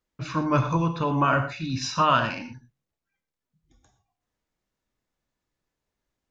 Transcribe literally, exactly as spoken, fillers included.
From a hotel marquee sign.